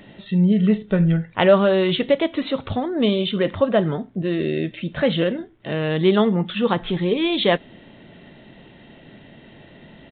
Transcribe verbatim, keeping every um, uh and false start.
enseigner l'espagnol? Alors, euh, je vais peut-être te surprendre, mais je voulais être prof d'allemand depuis très jeune. Euh, les langues m'ont toujours attirée. J'ai